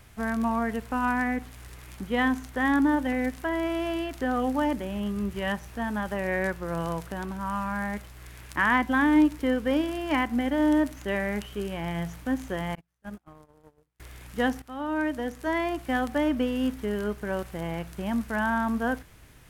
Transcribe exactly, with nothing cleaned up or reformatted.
Nevermore depart. Just another fatal wedding, just another broken heart. I'd like to be admitted, sir, she asked the sexton, oh, just for the sake of baby, to protect him from the